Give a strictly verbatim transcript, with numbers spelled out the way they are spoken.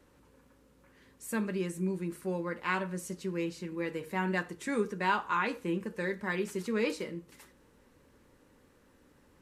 somebody is moving forward out of a situation where they found out the truth about, I think, a third-party situation.